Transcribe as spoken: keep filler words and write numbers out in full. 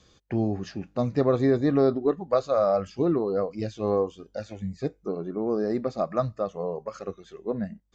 tu sustancia, por así decirlo, de tu cuerpo pasa al suelo y a, y a esos, a esos insectos. Y luego de ahí pasa a plantas o a pájaros que se lo comen.